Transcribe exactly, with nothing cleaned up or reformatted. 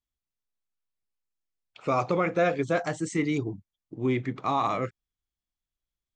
فاعتبر ده غذاء اساسي ليهم، وبيبقى